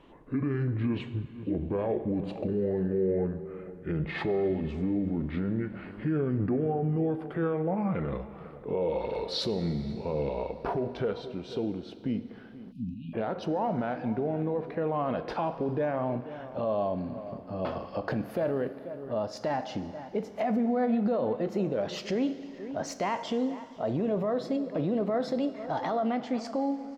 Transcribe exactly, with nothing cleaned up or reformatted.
It ain't just about what's going on in Charlottesville, Virginia. Here in Durham, North Carolina, uh, some uh, protesters, so to speak. That's where I'm at, in Durham, North Carolina, toppled down um, uh, a Confederate uh, statue. It's everywhere you go. It's either a street, a statue, a university, a university, an elementary school.